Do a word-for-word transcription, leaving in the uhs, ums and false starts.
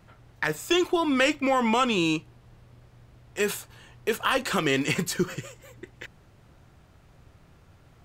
I think we'll make more money if if I come in into it.